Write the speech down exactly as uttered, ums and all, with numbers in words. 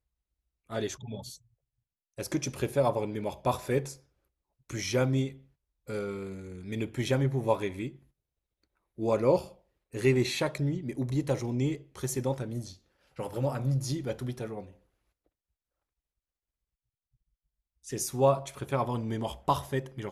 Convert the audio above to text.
Allez, je commence. Est-ce que tu préfères avoir une mémoire parfaite, plus jamais, euh, mais ne plus jamais pouvoir rêver, ou alors rêver chaque nuit, mais oublier ta journée précédente à midi? Genre vraiment à midi, bah t'oublies ta journée. C'est soit tu préfères avoir une mémoire parfaite, mais genre